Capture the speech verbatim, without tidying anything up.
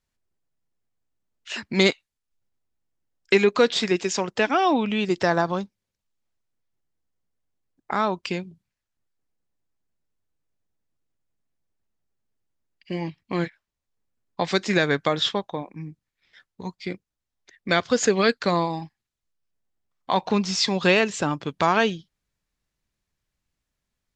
Mais, et le coach, il était sur le terrain ou lui, il était à l'abri? Ah, ok. Ouais, ouais. En fait, il n'avait pas le choix, quoi. Hmm. Ok. Mais après, c'est vrai qu'en en conditions réelles, c'est un peu pareil.